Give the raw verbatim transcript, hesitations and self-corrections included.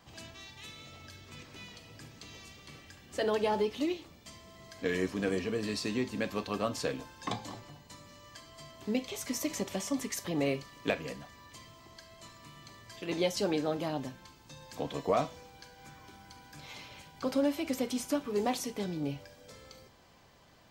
Ça ne regardait que lui. Et vous n'avez jamais essayé d'y mettre votre grain de sel? Mais qu'est-ce que c'est que cette façon de s'exprimer? La mienne. Je l'ai bien sûr mise en garde. Contre quoi? Contre le fait que cette histoire pouvait mal se terminer.